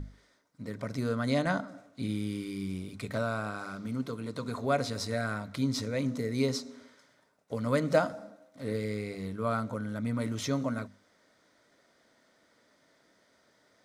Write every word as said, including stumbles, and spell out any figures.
del partido de mañana y que cada minuto que le toque jugar, ya sea quince, veinte, diez o noventa, eh, lo hagan con la misma ilusión con la